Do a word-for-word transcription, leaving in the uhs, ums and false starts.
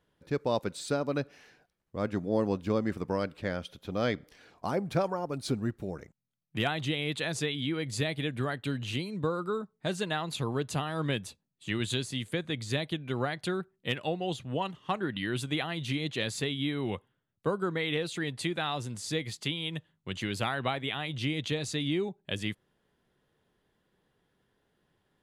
Tip-off at seven. Roger Warren will join me for the broadcast tonight. I'm Tom Robinson reporting. The I J H S A U Executive Director Jean Berger has announced her retirement. She was just the fifth Executive Director in almost one hundred years of the I J H S A U. Berger made history in two thousand sixteen when she was hired by the I J H S A U as the